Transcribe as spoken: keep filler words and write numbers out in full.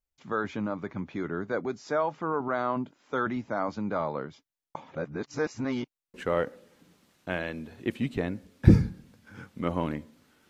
version of the computer that would sell for around thirty thousand dollars. This is the chart, and if you can, Mahoney.